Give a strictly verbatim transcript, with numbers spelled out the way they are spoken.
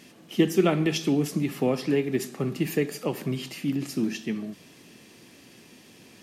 Hierzulande stoßen die Vorschläge des Pontifex auf nicht viel Zustimmung.